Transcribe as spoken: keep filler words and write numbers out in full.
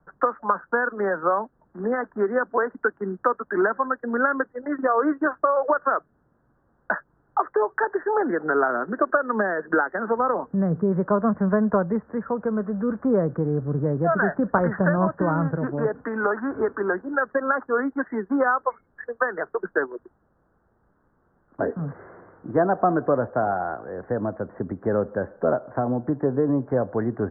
Αυτός μας φέρνει εδώ μια κυρία που έχει το κινητό του τηλέφωνο και μιλάει με την ίδια ο ίδιος στο WhatsApp. Αυτό κάτι σημαίνει για την Ελλάδα. Μην το παίρνουμε στην πλάκα, είναι σοβαρό. Ναι, και ειδικά όταν συμβαίνει το αντίστοιχο και με την Τουρκία, κύριε Υπουργέ. Γιατί ναι, εκεί πάει στενός του άνθρωπο. Η επιλογή, η επιλογή είναι να θέλει να έχει ο ίδιος η ιδέα από αυτό που συμβαίνει. Αυτό πιστεύω. Mm. Για να πάμε τώρα στα ε, θέματα της επικαιρότητας. Τώρα θα μου πείτε, δεν είναι και απολύτως